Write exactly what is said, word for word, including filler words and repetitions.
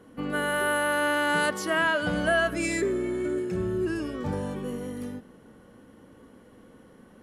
Much I love you.